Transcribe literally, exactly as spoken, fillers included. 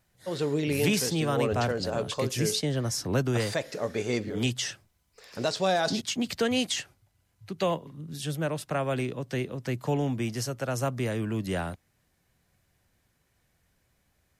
Vysnívaný partner. Keď zistím, že nás sleduje, nič. Nič, nikto nič. Tuto, že sme rozprávali o tej, o tej Kolumbii, kde sa teraz zabíjajú ľudia.